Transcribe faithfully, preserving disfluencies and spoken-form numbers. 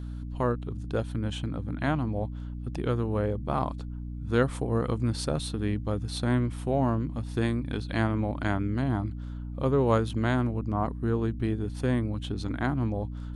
part of the definition of an animal, but the other way about. Therefore, of necessity, by the same form, a thing is animal and man. Otherwise, man would not really be the thing which is an animal,